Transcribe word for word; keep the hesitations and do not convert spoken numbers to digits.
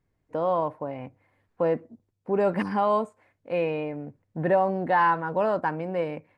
todo fue, fue puro caos, eh, bronca. Me acuerdo también de,